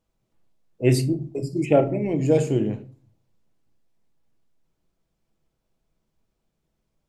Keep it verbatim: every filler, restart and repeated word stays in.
Eski, eski bir şarkı ama güzel söylüyor.